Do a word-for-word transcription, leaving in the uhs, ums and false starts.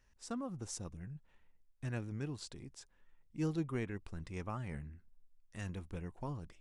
Some of the southern and of the middle states yield a greater plenty of iron, and of better quality.